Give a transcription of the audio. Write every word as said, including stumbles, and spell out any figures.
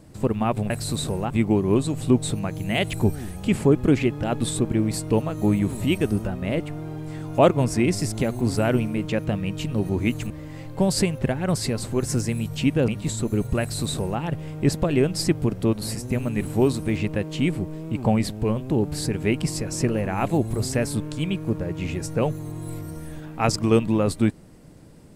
formava um plexo solar vigoroso fluxo magnético que foi projetado sobre o estômago e o fígado da médium. Órgãos esses que acusaram imediatamente novo ritmo. Concentraram-se as forças emitidas sobre o plexo solar, espalhando-se por todo o sistema nervoso vegetativo, e com espanto observei que se acelerava o processo químico da digestão. As glândulas do